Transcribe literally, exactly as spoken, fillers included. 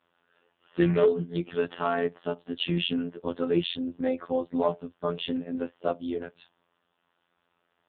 Single nucleotide substitutions or deletions may cause loss of function in the subunit.